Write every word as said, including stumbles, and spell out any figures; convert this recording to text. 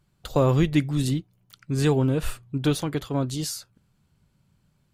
trois rue des Gouzis, zéro neuf, deux cent quatre-vingt-dix